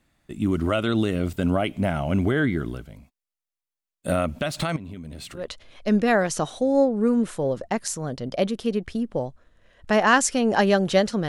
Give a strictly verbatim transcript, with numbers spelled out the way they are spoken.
that you would rather live than right now and where you're living. Uh, best time in human history. Embarrass a whole room full of excellent and educated people by asking a young gentleman